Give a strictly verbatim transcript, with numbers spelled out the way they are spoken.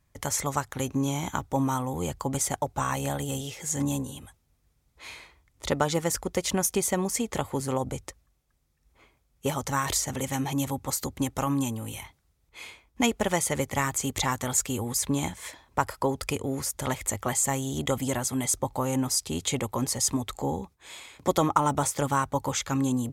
Ta slova klidně a pomalu, jako by se opájel jejich zněním. Třeba, že ve skutečnosti se musí trochu zlobit. Jeho tvář se vlivem hněvu postupně proměňuje. Nejprve se vytrácí přátelský úsměv, pak koutky úst lehce klesají do výrazu nespokojenosti či dokonce smutku, potom alabastrová pokožka mění